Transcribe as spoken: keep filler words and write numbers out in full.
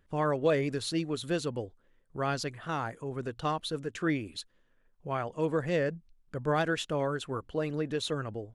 Far away the sea was visible, rising high over the tops of the trees, while overhead the brighter stars were plainly discernible.